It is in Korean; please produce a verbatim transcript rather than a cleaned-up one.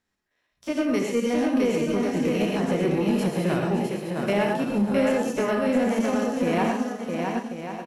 최종 메시지는 함께 포스트 등의 과제를 모두 제출하고 매학기 본교에서 지정한 훈련에서 계약, 계약, 계약